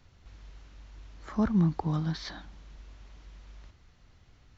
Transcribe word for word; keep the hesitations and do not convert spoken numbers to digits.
формы голоса